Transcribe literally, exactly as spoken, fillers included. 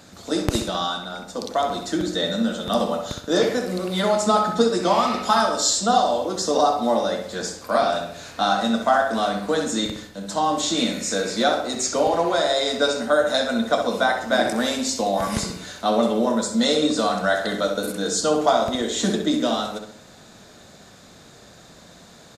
Completely gone until probably Tuesday, and then there's another one. You know what's not completely gone? The pile of snow. It looks a lot more like just crud uh, in the parking lot in Quincy. And Tom Sheehan says, yep, it's going away. It doesn't hurt having a couple of back-to-back rainstorms, uh, one of the warmest Mays on record, but the, the snow pile here should be gone.